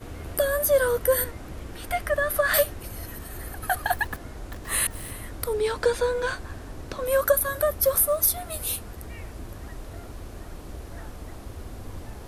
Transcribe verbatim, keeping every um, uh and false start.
炭治郎くん見てください富岡さんが富岡さんが女装趣味に。